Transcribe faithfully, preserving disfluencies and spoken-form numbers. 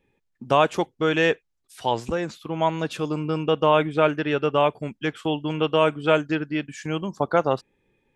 Daha çok böyle fazla enstrümanla çalındığında daha güzeldir ya da daha kompleks olduğunda daha güzeldir diye düşünüyordum. Fakat